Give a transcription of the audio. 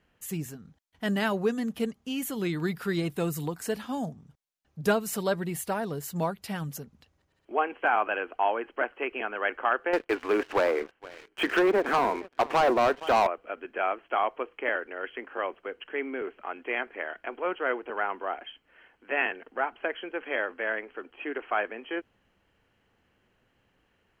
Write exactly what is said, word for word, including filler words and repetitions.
season, and now women can easily recreate those looks at home. Dove celebrity stylist Mark Townsend. One style that is always breathtaking on the red carpet is loose waves. To create at home, apply a large dollop of the Dove Style Plus Care Nourishing Curls Whipped Cream Mousse on damp hair and blow dry with a round brush. Then, wrap sections of hair varying from two to five inches